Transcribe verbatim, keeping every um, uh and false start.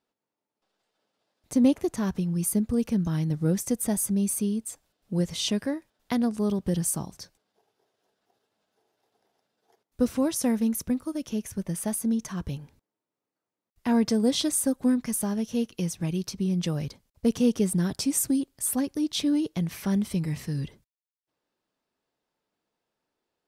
To make the topping, we simply combine the roasted sesame seeds with sugar and a little bit of salt. Before serving, sprinkle the cakes with a sesame topping. Our delicious silkworm cassava cake is ready to be enjoyed. The cake is not too sweet, slightly chewy, and fun finger food.